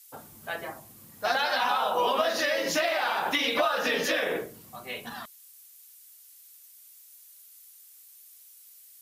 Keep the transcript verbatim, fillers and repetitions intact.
大家好，大家好，我们是谢雅地瓜子士。OK。